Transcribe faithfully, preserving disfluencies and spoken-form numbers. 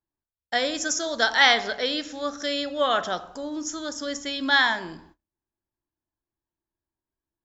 H 數的 H F 黑 Watch 公司 C C 們